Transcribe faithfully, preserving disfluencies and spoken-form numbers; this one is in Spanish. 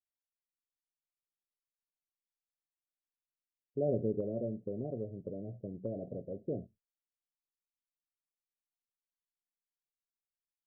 Claro, porque a la hora de entrenar, vos entrenás con toda la protección.